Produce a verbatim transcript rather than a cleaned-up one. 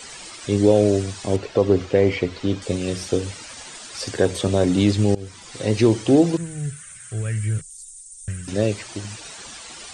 igual ao Oktoberfest aqui, tem essa, esse tradicionalismo. É de outubro ou é de... né, tipo...